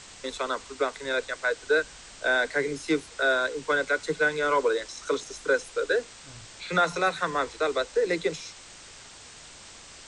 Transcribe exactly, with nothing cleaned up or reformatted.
inson ham pul bilan qiynalayotgan paytida kognitiv imkoniyatlar cheklanganroq bo'ladi, ya'ni siqilishda, stressda. Shu narsalar ham mavjud albatta, lekin